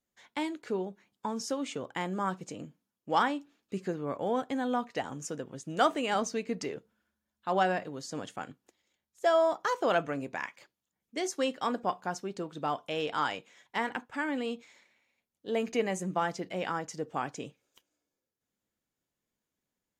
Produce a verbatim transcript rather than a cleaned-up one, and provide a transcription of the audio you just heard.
and cool on social and marketing. Why? Because we were all in a lockdown, so there was nothing else we could do. However, it was so much fun. So I thought I'd bring it back. This week on the podcast, we talked about A I, and apparently LinkedIn has invited A I to the party.